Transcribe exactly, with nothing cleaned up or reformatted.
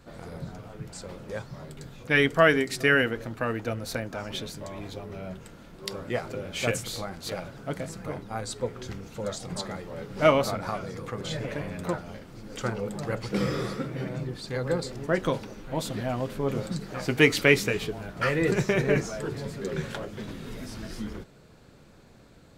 Um, so yeah. Yeah, you probably the exterior of it can probably be done the same damage system we use on the. The, yeah, the that's ships. the plan. So, yeah. Okay. Cool. I spoke to Forrest and Sky oh, awesome. about how they approach it. Okay. And, cool. Uh, trying to replicate it and see how it goes. Very cool. Awesome. Yeah, I look forward to it. It's a big space station there. It is. It is.